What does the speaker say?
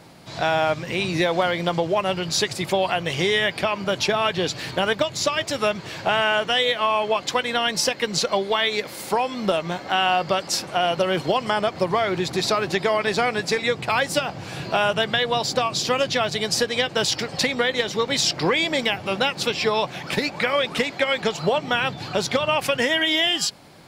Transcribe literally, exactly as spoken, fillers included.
Um, he's uh, wearing number one hundred sixty-four, and here come the Chargers. Now they've got sight of them. Uh, they are, what, twenty-nine seconds away from them, uh, but uh, there is one man up the road who's decided to go on his own. It's Ilya Kaiser. Uh, they may well start strategizing and sitting up. Their team radios will be screaming at them, that's for sure. Keep going, keep going, because one man has got off, and here he is.